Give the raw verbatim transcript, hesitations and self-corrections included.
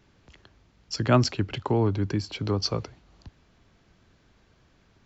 цыганские приколы две тысячи двадцатый